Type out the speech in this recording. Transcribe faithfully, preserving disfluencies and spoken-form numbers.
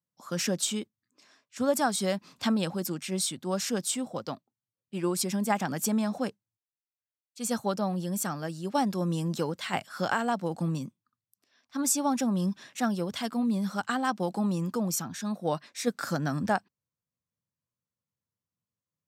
和社区。除了教学，他们也会组织许多社区活动，比如学生家长的见面会。这些活动影响了一万多名犹太和阿拉伯公民。他们希望证明让犹太公民和阿拉伯公民共享生活是可能的。